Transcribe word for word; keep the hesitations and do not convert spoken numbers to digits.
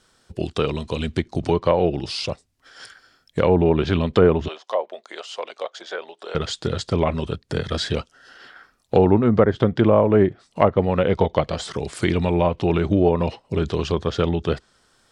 lopulta, jolloin olin pikkupoika Oulussa. Ja Oulu oli silloin teollisuuskaupunki, jossa oli kaksi sellutehdasta ja sitten lannutetehdas. Ja Oulun ympäristön tila oli aikamoinen ekokatastrofi. Ilmanlaatu oli huono, oli toisaalta sellutehdas